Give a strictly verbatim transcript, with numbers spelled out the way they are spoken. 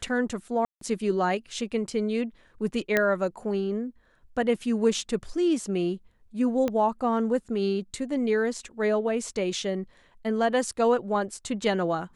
Turn to Florence if you like, she continued, with the air of a queen. But if you wish to please me, you will walk on with me to the nearest railway station, and let us go at once to Genoa.